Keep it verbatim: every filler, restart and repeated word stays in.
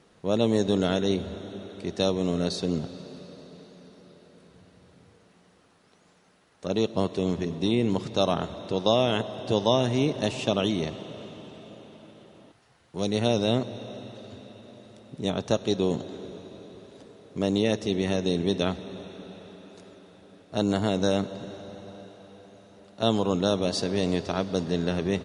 ولم يدل عليه كتاب ولا سنة. طريقة في الدين مخترعة تضاهي الشرعية، ولهذا يعتقد من يأتي بهذه البدعة أن هذا أمر لا بأس به أن يتعبد لله به،